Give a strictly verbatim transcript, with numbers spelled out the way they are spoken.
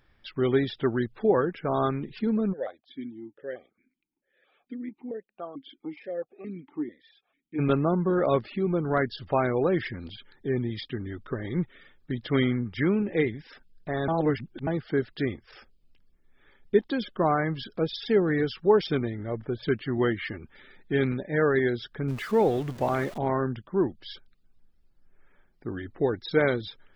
It's released a report on human rights in Ukraine. The report notes a sharp increase in the number of human rights violations in eastern Ukraine between June eighth and July fifteenth. It describes a serious worsening of the situation in areas controlled by armed groups. The report says